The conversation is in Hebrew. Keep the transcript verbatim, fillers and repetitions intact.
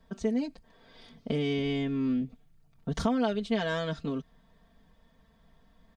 רצינית. והתחלנו להבין שנייה לאן אנחנו הולכים.